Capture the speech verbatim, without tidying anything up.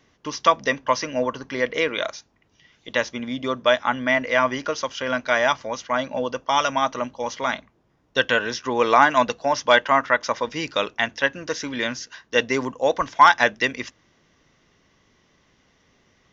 to stop them crossing over to the cleared areas. It has been videoed by unmanned air vehicles of Sri Lanka Air Force flying over the Palamathalam coastline. The terrorists drew a line on the coast by tow tracks of a vehicle and threatened the civilians that they would open fire at them if